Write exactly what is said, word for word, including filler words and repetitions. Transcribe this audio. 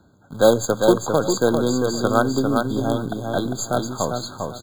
There is a food court selling surrounding behind Alisa's house.